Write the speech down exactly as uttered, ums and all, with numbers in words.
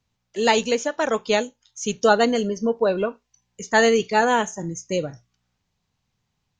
La iglesia parroquial, situada en el mismo pueblo, está dedicada a San Esteban.